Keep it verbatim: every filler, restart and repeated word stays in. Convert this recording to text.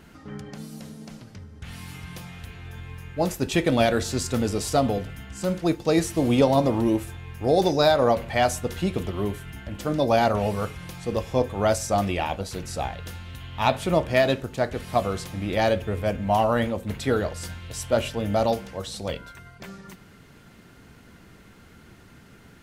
Once the chicken ladder system is assembled, simply place the wheel on the roof, roll the ladder up past the peak of the roof, and turn the ladder over so the hook rests on the opposite side. Optional padded protective covers can be added to prevent marring of materials, especially metal or slate.